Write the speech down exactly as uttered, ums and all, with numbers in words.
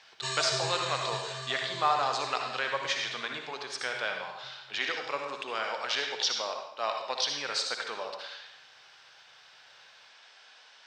Bez ohledu na to, jaký má názor na Andreje Babiše, že to není politické téma, že jde opravdu do tuhého a že je potřeba ta opatření respektovat.